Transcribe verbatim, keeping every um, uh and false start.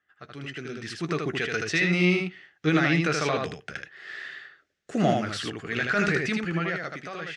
atunci când îl discută cu cetățenii înainte să-l adopte. Cum au mers lucrurile? Că între timp Primăria Capitală